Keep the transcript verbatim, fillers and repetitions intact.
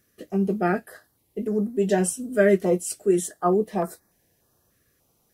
on the back. It would be just very tight squeeze. I would have